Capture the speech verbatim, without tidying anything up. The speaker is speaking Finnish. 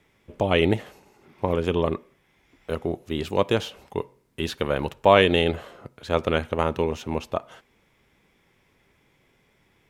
paini. Mä olin silloin joku viisivuotias, kun iskä vei mut painiin. Sieltä on ehkä vähän tullut semmoista